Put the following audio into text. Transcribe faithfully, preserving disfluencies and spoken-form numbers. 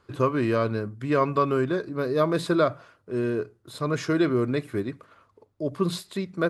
E, tabii yani bir yandan öyle. Ya mesela e, sana şöyle bir örnek vereyim. OpenStreetMap